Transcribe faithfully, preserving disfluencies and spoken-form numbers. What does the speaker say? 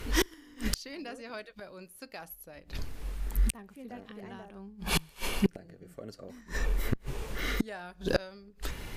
Schön, dass ihr heute bei uns zu Gast seid. Danke für die Einladung. Danke, wir freuen uns auch. Ja, ähm,